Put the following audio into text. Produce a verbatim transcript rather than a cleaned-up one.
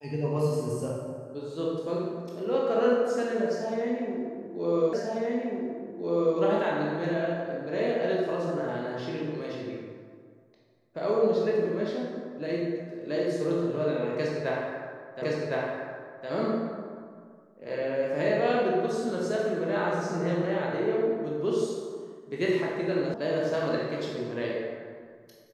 كده باصص للسقف. بالضبط، فم اللي هو قرّرت تسلّي نَفْسها يعني و نَفْسها يعني و وراحت عند المرا المراية قالت خلاص أنا أنا هاشيل القماشة دي. فأول ما شالت القماشة لقيت لقيت صورتها اللي هو الانعكاس بتاعها، الانعكاس بتاعها تمام؟ آآ، فهي بقى بتبُص لنَفْسها في المراية على أساس إن هي مراية عادية وبتبُص بتضحك كده لنف تلاقي نَفْسها ما ضحكتش في المراية.